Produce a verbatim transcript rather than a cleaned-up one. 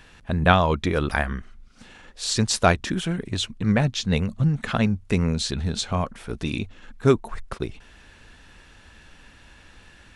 And now, dear lamb, since thy tutor is imagining unkind things in his heart for thee, go quickly,